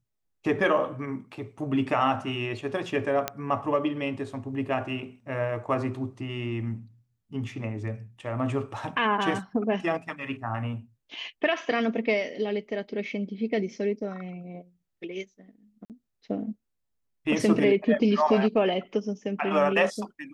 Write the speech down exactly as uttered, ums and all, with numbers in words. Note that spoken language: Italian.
che però, mh, che pubblicati, eccetera, eccetera, ma probabilmente sono pubblicati eh, quasi tutti mh, in cinese, cioè la maggior parte, ce ne Ah, sono tanti beh. anche americani. Però è strano perché la letteratura scientifica di solito è in inglese, no? Cioè, ho Penso che, sempre, eh, tutti gli però, studi eh, che ho letto sono sempre in allora adesso inglese. credo